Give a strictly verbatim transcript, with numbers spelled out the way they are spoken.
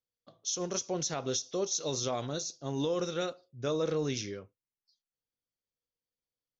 Són responsables tots els homes en l'ordre de la religió.